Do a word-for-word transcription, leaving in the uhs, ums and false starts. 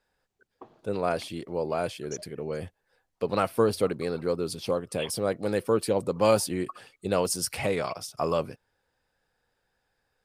Then last year, well, last year they took it away. But when I first started being in the drill, there was a shark attack. So like when they first get off the bus, you you know, it's just chaos. I love it.